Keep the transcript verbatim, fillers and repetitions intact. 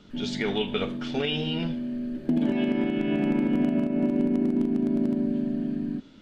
just to get a little bit of clean.